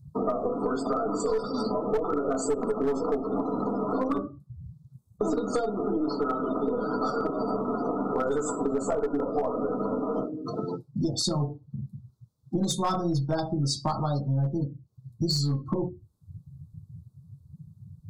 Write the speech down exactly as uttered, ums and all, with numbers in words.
uh, for the first time. So, what are the best things that was cool? It's an exciting for you to start where we decided to be a part of it. Yeah, so Dennis Rodman is back in the spotlight, and I think this is a pro.